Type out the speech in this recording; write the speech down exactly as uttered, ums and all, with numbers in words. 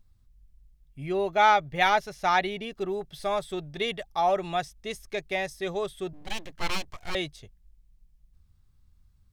योगाभ्यास शारीरिक रूपसँ सुदृढ़ आओर मस्तिष्ककेँ सेहो सुदृढ़ करैत अछि।